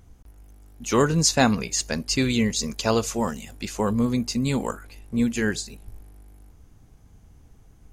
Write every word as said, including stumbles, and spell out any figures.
Jordan's family spent two years in California before moving to Newark, New Jersey.